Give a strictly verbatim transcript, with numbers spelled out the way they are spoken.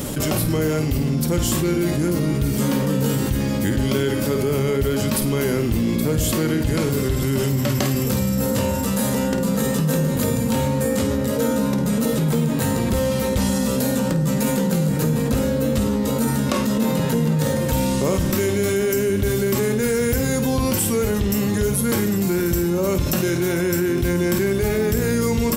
Acıtmayan taşları gördüm, güller kadar acıtmayan taşları gördüm. Ah lele lele lele bulutlarım gözlerimde, ah lele lele lele umut